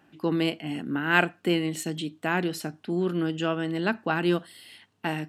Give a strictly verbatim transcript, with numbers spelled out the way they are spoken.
come eh, Marte nel Sagittario, Saturno e Giove nell'Acquario, eh,